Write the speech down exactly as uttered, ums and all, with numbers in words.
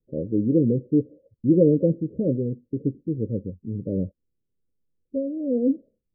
呃，就一个人吃，一个人光吃菜就能吃出七十块钱，明白吧？嗯。